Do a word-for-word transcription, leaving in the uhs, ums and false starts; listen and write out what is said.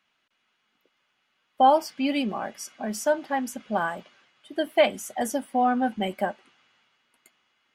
False beauty marks are sometimes applied to the face as a form of makeup.